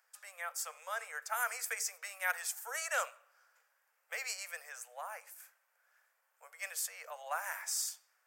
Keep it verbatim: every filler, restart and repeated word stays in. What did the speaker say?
being out some money or time. He's facing being out his freedom, maybe even his life. We begin to see, alas,